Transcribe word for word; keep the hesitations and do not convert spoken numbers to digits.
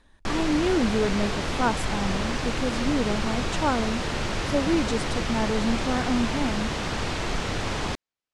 I knew you would make a fuss, Anna, because you don't like Charlie, so we just took matters into our own hands.